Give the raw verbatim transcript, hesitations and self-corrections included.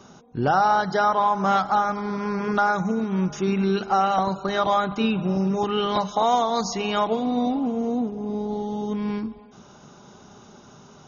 لا جرم أنهم في الآخرة هم الخاسرون